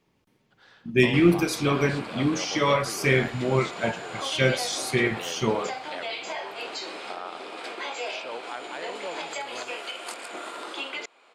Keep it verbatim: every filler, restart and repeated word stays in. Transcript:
They use the slogan "Use Shore, Save More" at Church Save Shore.